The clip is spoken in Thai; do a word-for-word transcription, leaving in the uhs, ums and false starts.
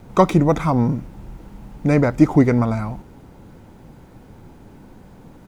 ก็คิดว่าทำในแบบที่คุยกันมาแล้ว